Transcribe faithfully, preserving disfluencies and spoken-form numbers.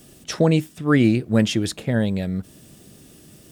twenty-three when she was carrying him.